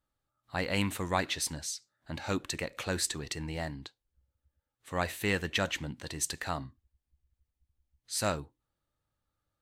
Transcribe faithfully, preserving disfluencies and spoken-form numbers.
I aim for righteousness and hope to get close to it in the end, for I fear the judgment that is to come. So,